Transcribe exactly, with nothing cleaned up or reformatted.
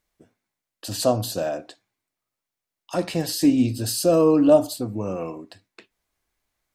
The song said, I can see the soul of the world.